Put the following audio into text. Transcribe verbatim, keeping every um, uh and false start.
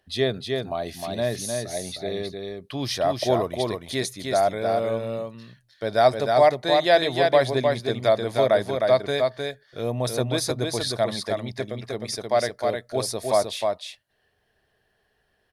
gen, gen mai finez, ai niște, niște tușe acolo, niște chestii, chestii dar, dar pe de altă, de altă parte, parte iar e vorba și de limite, într-adevăr, ai dreptate, mă străduiesc să depășesc anumite limite, pentru că mi se pare că poți să faci